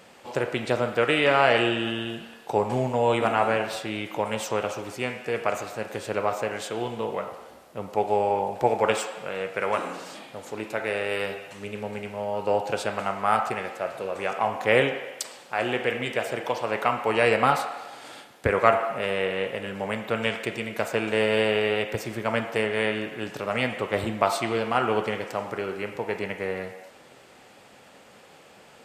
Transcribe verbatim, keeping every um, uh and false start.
Tres pinchazos en teoría, él con uno iban a ver si con eso era suficiente, parece ser que se le va a hacer el segundo, bueno, un poco, un poco por eso, eh, pero bueno, es un futbolista que mínimo, mínimo dos, tres semanas más tiene que estar todavía, aunque él, a él le permite hacer cosas de campo ya y demás, pero claro, eh, en el momento en el que tienen que hacerle específicamente el, el tratamiento, que es invasivo y demás, luego tiene que estar un periodo de tiempo que tiene que...